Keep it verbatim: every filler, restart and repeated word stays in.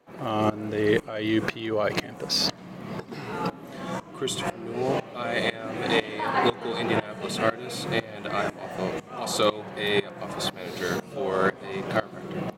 on the I U P U I campus. Christopher Newell. I am a local Indianapolis artist, and I am also a office manager for a chiropractor.